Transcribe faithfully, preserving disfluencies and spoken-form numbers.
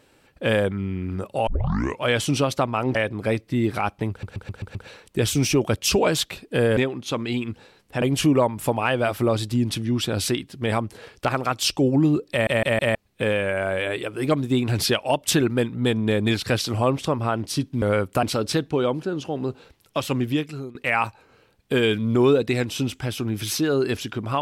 Øhm, og, og jeg synes også, der er mange af den rigtige retning. Jeg synes jo retorisk øh, nævnt som en, han er ingen tvivl om, for mig i hvert fald også i de interviews, jeg har set med ham, der er han ret skolet af, af, af øh, jeg ved ikke, om det er en, han ser op til, men, men uh, Niels Christian Holmstrøm har han tit, øh, der han sad tæt på i omklædningsrummet, og som i virkeligheden er øh, noget af det, han synes personificerede F C København.